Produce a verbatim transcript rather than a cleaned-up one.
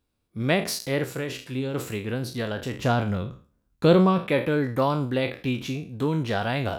Max air fresh clear fragrance जॅलाचे चार नग, कर्मा kettle don black टीचीं दोन जारांय घाल.